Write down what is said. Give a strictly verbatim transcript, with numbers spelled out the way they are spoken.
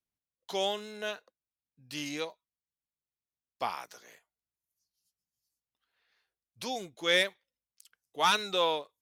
con Dio Padre. Dunque, quando